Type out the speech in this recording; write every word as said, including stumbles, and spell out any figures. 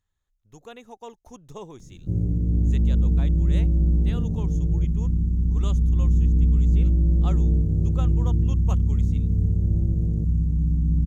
দোকানীসকল ক্ষুব্ধ হৈছিল যেতিয়া ডকাইতবোৰে তেওঁলোকৰ চুবুৰীটোত হুলস্থুলৰ সৃষ্টি কৰিছিল আৰু দোকানবোৰত লুটপাত কৰিছিল।